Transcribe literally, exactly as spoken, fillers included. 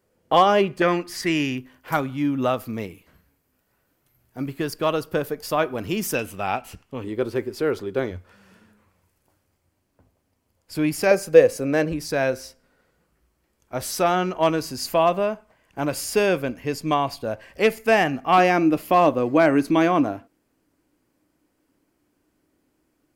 I don't see how you love me. And because God has perfect sight, when he says that, oh, you've got to take it seriously, don't you? So he says this, and then he says, a son honors his father, and a servant his master. If then I am the Father, where is my honor?